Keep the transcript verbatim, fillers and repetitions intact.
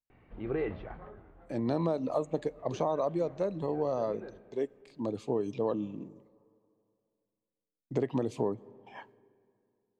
يرجع. انما اللي قصدك ابو شعر ابيض ده اللي هو دريك ماليفوي، اللي هو ال... دريك ماليفوي.